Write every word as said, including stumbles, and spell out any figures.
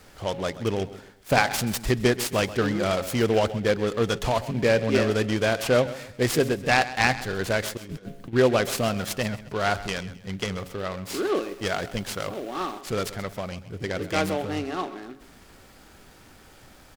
called like little facts and tidbits, like during uh, Fear the Walking Dead or The Talking Dead, whenever yeah. they do that show. They said that that actor is actually the real-life son of Stannis Baratheon in Game of Thrones. Really? Yeah, I think so. Oh, wow. So that's kind of funny that they got These a Game guys all hang out, man.